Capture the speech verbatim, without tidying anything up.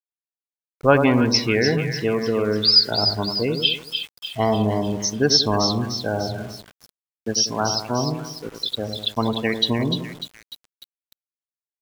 plugins here, Theodore's uh, homepage, and then it's this one, uh, this last one, so it's uh, twenty thirteen.